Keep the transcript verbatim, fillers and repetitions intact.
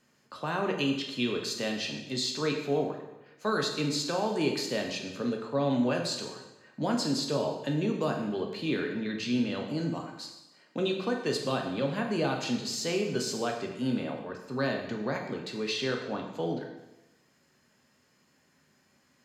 Cloud H Q extension is straightforward. First, install the extension from the Chrome Web Store. Once installed, a new button will appear in your Gmail inbox. When you click this button, you'll have the option to save the selected email or thread directly to a SharePoint folder.